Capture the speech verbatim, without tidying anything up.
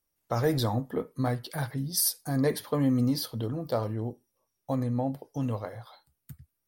Par exemple, Mike Harris, un ex-premier ministre de l'Ontario, en est membre honoraire.